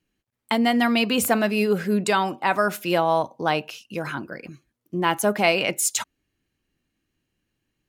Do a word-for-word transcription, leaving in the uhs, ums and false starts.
And then there may be some of you who don't ever feel like you're hungry. And that's okay. It's totally